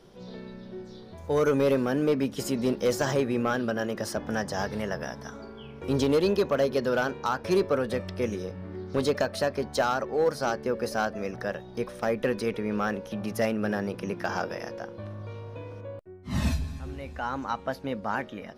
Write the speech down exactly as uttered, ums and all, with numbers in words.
और मेरे मन में भी किसी दिन ऐसा ही विमान बनाने का सपना जागने लगा था। इंजीनियरिंग की पढ़ाई के दौरान आखिरी प्रोजेक्ट के लिए मुझे कक्षा के चार और साथियों के साथ मिलकर एक फाइटर जेट विमान की डिजाइन बनाने के लिए कहा गया था। हमने काम आपस में बांट लिया